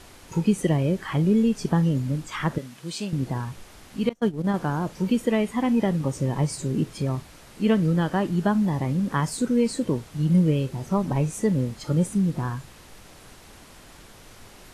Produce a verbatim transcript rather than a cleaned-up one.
북이스라엘 갈릴리 지방에 있는 작은 도시입니다. 이래서 요나가 북이스라엘 사람이라는 것을 알 수 있지요. 이런 요나가 이방 나라인 아수르의 수도 니느웨에 가서 말씀을 전했습니다.